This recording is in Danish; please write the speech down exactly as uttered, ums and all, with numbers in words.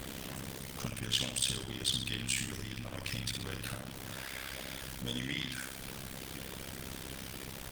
konspirationsteorier, som gennemsyrer hele den amerikanske valgkamp. Men Emil,